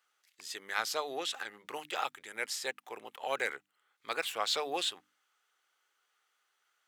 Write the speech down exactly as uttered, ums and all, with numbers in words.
زِ مےٚ ہسا اوس امہِ برٛونٛہہ تہِ اکھ ڈِنر سیٹ کوٚرمُت آرڈر مگر سُہ ہسا اوس